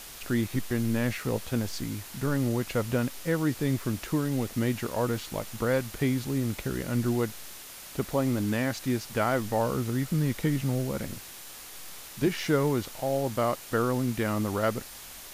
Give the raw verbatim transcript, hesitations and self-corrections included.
Street here in Nashville, Tennessee, during which I've done everything from touring with major artists like Brad Paisley and Carrie Underwood to playing the nastiest dive bars or even the occasional wedding. This show is all about barreling down the rabbit